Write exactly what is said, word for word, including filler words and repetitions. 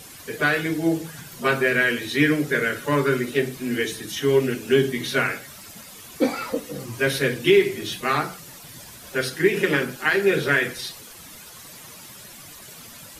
Beteiligung, wann der Realisierung der erforderlichen Investitionen nötig sei. Das Ergebnis war, dass Griechenland einerseits